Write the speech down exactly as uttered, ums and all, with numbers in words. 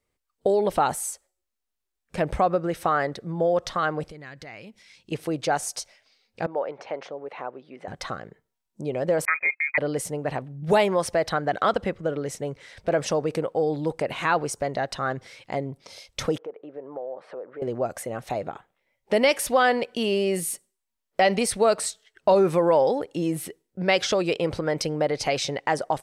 all of us can probably find more time within our day if we just are more intentional with how we use our time. You know, there are some people that are listening that have way more spare time than other people that are listening, but I'm sure we can all look at how we spend our time and tweak it even more so it really works in our favor. The next one is, and this works overall, is make sure you're implementing meditation as often